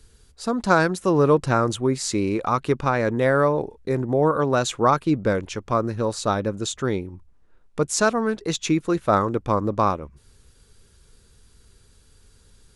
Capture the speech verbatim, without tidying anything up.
Sometimes the little towns we see occupy a narrow and more or less rocky bench upon the hillside of the stream, but settlement is chiefly found upon the bottom.